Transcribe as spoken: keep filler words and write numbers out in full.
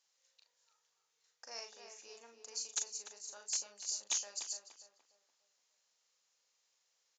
керри фильм тысяча девятьсот семьдесят шесть